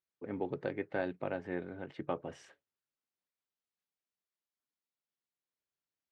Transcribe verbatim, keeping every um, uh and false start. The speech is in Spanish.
En Bogotá, ¿qué tal para hacer salchipapas?